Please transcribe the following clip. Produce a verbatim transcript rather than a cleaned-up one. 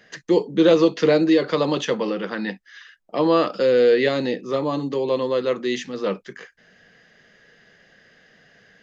Bu biraz o trendi yakalama çabaları hani. Ama e, yani zamanında olan olaylar değişmez artık.